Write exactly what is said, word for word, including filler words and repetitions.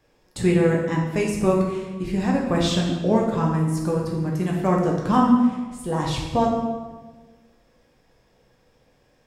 Twitter and Facebook. If you have a question or comments, go to martinaflor dot com slash pod